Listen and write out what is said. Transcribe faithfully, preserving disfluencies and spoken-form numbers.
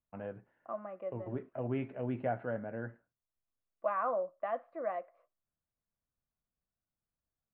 wanted Oh my a goodness. week, a week, a week after I met her. Wow, that's direct.